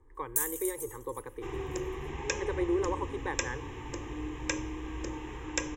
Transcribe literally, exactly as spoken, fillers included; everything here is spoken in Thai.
ก่อนหน้านี้ก็ยังเห็นทำตัวปกติใครจะไปรู้แล้วว่าเขาคิดแบบนั้น